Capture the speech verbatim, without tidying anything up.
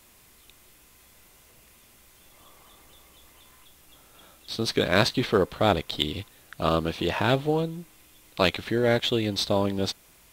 So it's going to ask you for a product key. Um, if you have one, like if you're actually installing this